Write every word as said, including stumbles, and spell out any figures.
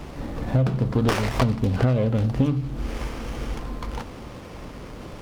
have to put it in something higher, I think.